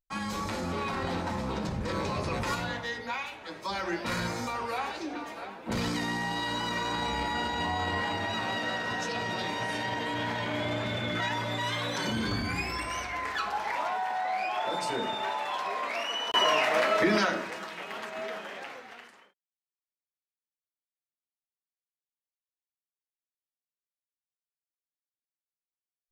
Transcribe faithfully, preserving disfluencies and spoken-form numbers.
It was a Friday night, if I remember right. Check, please. That's it. Vielen Dank.